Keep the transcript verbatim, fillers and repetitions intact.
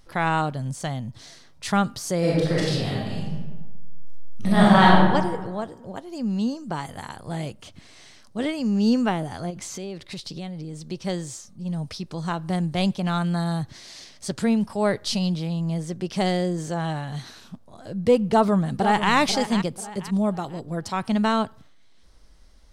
crowd and saying, Trump saved Christianity. And I thought, what did, what, what did he mean by that? Like, what did he mean by that? Like, saved Christianity? Is because, you know, people have been banking on the Supreme Court changing? Is it because uh, big government? But I, I actually think it's it's more about what we're talking about.